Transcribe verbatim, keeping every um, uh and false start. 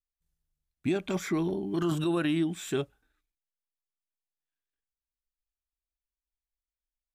И отошел, разговорился.